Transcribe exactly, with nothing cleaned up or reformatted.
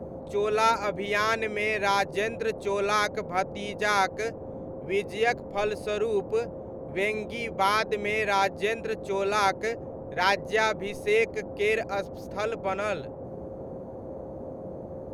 चोला अभियानमे राजेन्द्र चोलाक भतीजाक विजयक फलस्वरूप वेङ्गी बादमे राजेन्द्र चोलाक राज्याभिषेक केर स्थल बनल।